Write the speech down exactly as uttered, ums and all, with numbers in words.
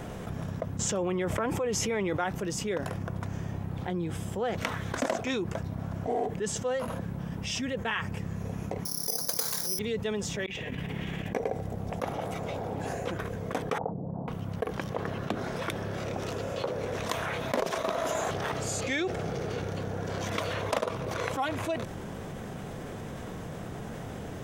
So when your front foot is here and your back foot is here, and you flip, scoop this foot, shoot it back. Let me give you a demonstration. Scoop, front foot